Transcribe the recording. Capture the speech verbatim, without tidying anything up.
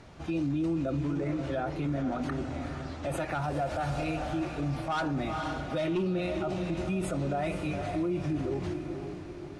कि न्यू लंबुलेन इलाके में मौजूद हैं। ऐसा कहा जाता है कि इम्फाल में वैली में अब कुकी समुदाय के कोई भी लोग